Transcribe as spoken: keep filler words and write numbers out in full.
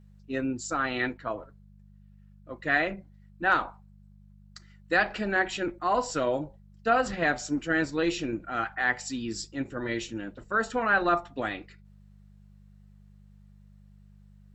in cyan color. Okay? Now, that connection also does have some translation uh, axes information in it. The first one I left blank.